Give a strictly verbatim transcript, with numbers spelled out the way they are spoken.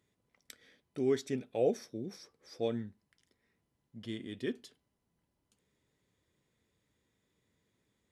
Durch den Aufruf von gedit